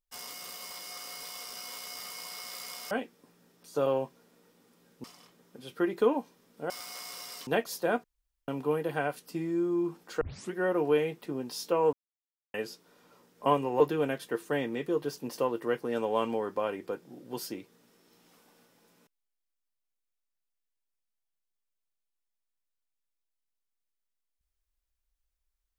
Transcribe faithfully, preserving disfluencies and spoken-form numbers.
Alright, so, which is pretty cool. Alright, next step, I'm going to have to try to figure out a way to install these on the, I'll do an extra frame. Maybe I'll just install it directly on the lawnmower body, but we'll see.